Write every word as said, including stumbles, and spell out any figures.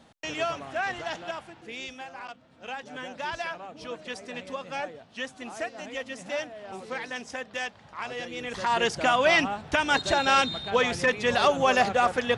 اليوم ثاني الاهداف في ملعب راج منقالة. شوف جستن توغل، جستن سدد يا جستن، وفعلا سدد على يمين الحارس كاوين تاماتشانان ويسجل اول اهداف اللقاء.